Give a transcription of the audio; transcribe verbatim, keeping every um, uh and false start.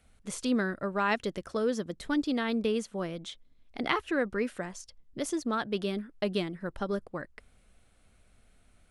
The steamer arrived at the close of a twenty-nine days voyage, and after a brief rest, Missus Mott began again her public work.